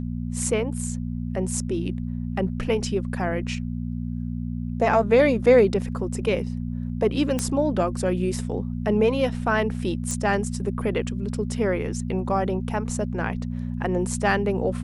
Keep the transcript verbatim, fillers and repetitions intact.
sense and speed, and plenty of courage. They are very, very difficult to get, but even small dogs are useful, and many a fine feat stands to the credit of little terriers in guarding camps at night and in standing off